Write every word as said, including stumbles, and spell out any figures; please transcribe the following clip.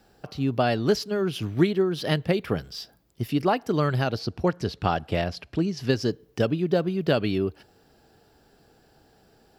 Brought to you by listeners, readers, and patrons. If you'd like to learn how to support this podcast, please visit w w w